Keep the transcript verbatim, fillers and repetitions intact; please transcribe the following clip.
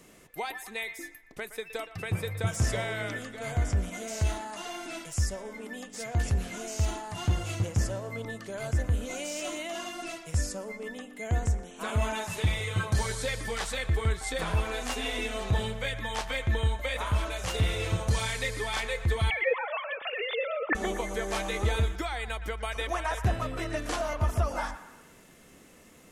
What's next? Press it up, press it up, girl. There's so many girls in here. There's so many girls in here. There's so many girls in here. I wanna see you push it, push it, push it. I wanna see you move it, move it, move it. I wanna see you wind it, wind it, wind it. Move up your body, girl. Grind up your body. When I step up in the club, I'm so hot.